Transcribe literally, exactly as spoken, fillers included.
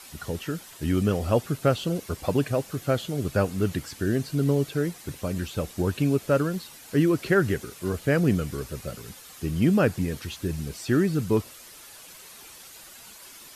and culture? Are you a mental health professional or public health professional without lived experience in the military but find yourself working with veterans? Are you a caregiver or a family member of a veteran? Then you might be interested in a series of books